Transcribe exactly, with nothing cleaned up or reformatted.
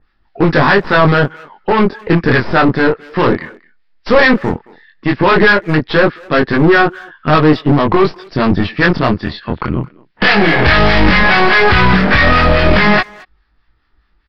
unterhaltsame und interessante Folge. Zur Info: Die Folge mit Jeff Baltanier habe ich im August zweitausendvierundzwanzig aufgenommen.